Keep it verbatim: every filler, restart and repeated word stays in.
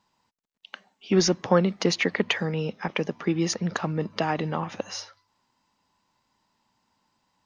He was appointed district attorney after the previous incumbent died in office.